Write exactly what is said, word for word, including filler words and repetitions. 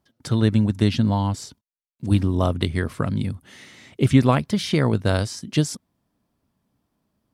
to living with vision loss? We'd love to hear from you. If you'd like to share with us, just